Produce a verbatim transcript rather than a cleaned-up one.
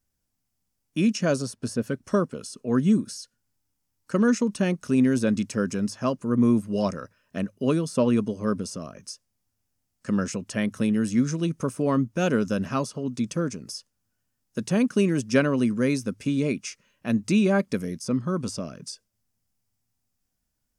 Each has a specific purpose or use. Commercial tank cleaners and detergents help remove water and oil-soluble herbicides. Commercial tank cleaners usually perform better than household detergents. The tank cleaners generally raise the pH and deactivate some herbicides.